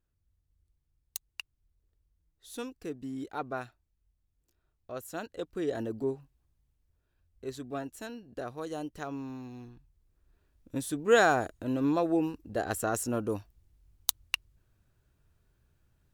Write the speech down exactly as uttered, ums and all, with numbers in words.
Sum kabii aba. Ɔsan apue anadwo. Asubɔnten da hɔ yantamm. Nsubura a nnomma wom da asase no do.